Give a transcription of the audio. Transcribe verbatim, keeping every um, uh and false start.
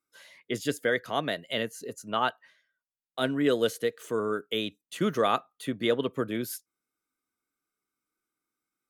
is just very common, and it's it's not unrealistic for a two drop to be able to produce